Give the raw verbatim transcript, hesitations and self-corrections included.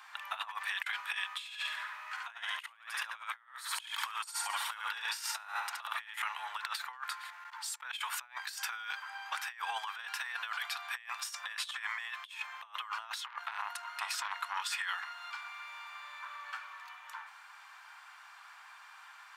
I have a Patreon page. I try to have a curse which includes morning updates and a Patreon-only Discord. Special thanks to Matteo Olivetti and Nerdington Paints, S J Mage, Ador Nasser, and D Synchros here.